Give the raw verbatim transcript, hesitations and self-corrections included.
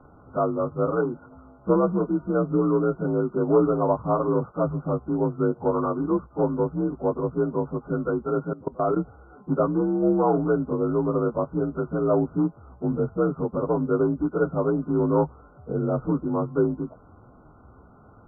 Caldas de Reus. Son las noticias de un lunes en el que vuelven a bajar los casos activos de coronavirus, con dos mil cuatrocientos ochenta y tres en total, y también un aumento del número de pacientes en la U C I, un descenso, perdón, de veintitrés a veintiuno en las últimas veinte.